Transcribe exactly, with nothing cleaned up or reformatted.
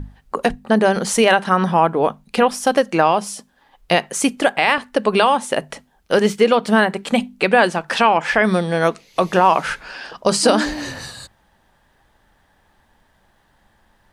Går, öppnar dörren och ser att han har då krossat ett glas. Eh, sitter och äter på glaset. Och det, det låter som att han äter knäckebröd. Så han krasar i munnen och, och glas. Och så...